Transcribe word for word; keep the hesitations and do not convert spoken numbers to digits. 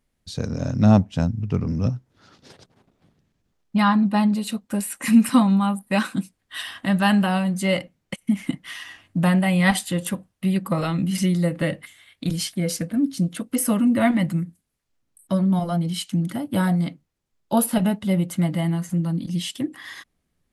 Mesela ne yapacaksın bu durumda? Yani bence çok da sıkıntı olmaz ya. E, Ben daha önce benden yaşça çok büyük olan biriyle de ilişki yaşadığım için çok bir sorun görmedim onunla olan ilişkimde. Yani o sebeple bitmedi en azından ilişkim.